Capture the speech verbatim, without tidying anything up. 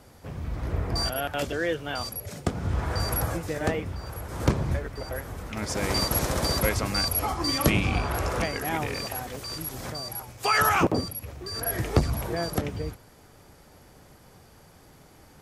Uh, there is now. He's in A. Everywhere. I'm gonna say, based on that B. Okay, now we got it. Jesus Christ. Fire out! Yeah, baby.